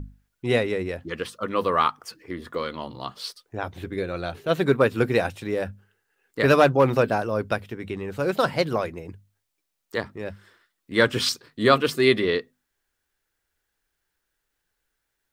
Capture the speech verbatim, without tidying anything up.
Yeah, yeah, yeah. Yeah, just another act who's going on last. It happens to be going on last. That's a good way to look at it, actually, yeah. Because yeah. I've had ones like that, like, back at the beginning. It's like, it's not headlining. Yeah. Yeah. You're just, you're just the idiot